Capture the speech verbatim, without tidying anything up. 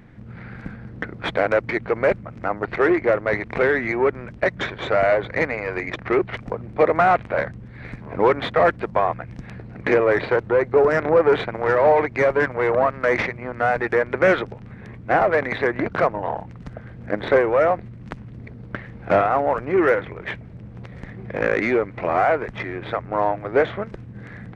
Stand up to your commitment. Number three, you got to make it clear you wouldn't exercise any of these troops, wouldn't put them out there, and wouldn't start the bombing until they said they'd go in with us and we're all together and we're one nation, united, indivisible. Now then, he said, you come along and say, well, uh, I want a new resolution. Uh, you imply that there's something wrong with this one.